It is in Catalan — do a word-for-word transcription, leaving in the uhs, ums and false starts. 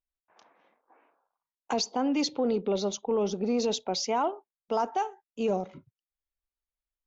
Estan disponibles els colors gris espacial, plata i or.